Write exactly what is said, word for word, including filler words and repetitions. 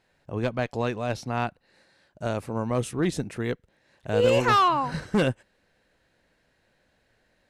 Uh, we got back late last night uh, from our most recent trip. Uh, that we're,